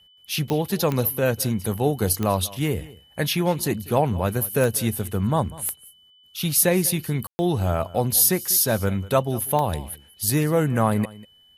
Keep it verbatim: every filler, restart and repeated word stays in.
She bought it on the thirteenth of August last year, and she wants it gone by the thirtieth of the month. She says you can call her on six seven five five zero nine